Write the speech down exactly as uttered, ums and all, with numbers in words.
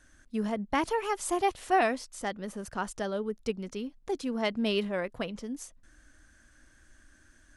"You had better have said at first," said Missus Costello with dignity, "that you had made her acquaintance."